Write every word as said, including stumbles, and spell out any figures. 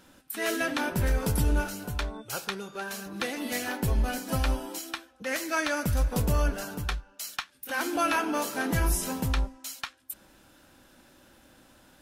Tele mapeo tuna, bakoloba ndenge ya kombato, dengo yo tokobola, tambola mboka nyonso.